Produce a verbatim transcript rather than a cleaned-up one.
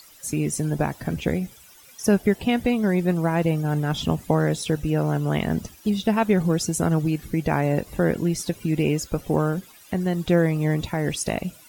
seas in the backcountry. So if you're camping or even riding on national forest or B L M land, you should have your horses on a weed-free diet for at least a few days before and then during your entire stay.